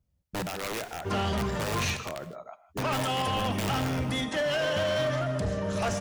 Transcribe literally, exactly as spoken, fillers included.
برای اعلام خواهش کار دارم.